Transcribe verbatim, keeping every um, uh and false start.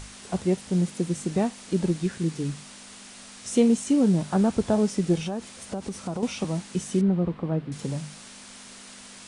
ответственности за себя и других людей. Всеми силами она пыталась удержать статус хорошего и сильного руководителя.